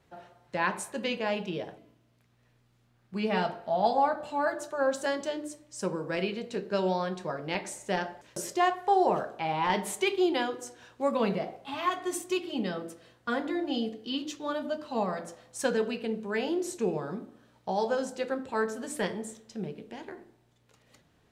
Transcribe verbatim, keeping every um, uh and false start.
That's the big idea. We have all our parts for our sentence, so we're ready to, to go on to our next step. Step four, add sticky notes. We're going to add the sticky notes underneath each one of the cards so that we can brainstorm all those different parts of the sentence to make it better.